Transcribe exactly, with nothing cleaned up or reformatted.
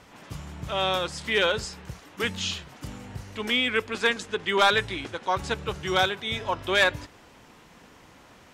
uh, spheres, which to me represents the duality, the concept of duality or Dvait.